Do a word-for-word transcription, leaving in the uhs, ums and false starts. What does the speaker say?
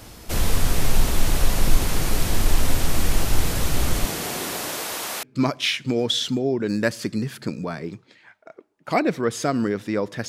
Much more small and less significant way, kind of a summary of the Old Testament.